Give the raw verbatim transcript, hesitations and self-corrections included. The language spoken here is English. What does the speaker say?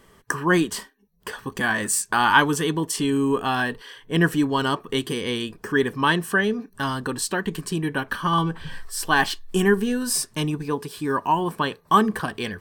great couple guys. Uh, I was able to uh, interview One Up, aka Creative Mindframe. Uh, go to start to continue dot com slash interviews, and you'll be able to hear all of my uncut interviews.